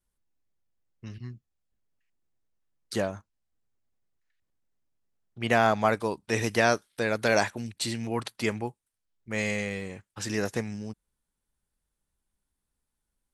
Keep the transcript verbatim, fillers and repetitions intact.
Ujú. Ya. Mira, Marco, desde ya de verdad te agradezco muchísimo por tu tiempo. Me facilitaste mucho.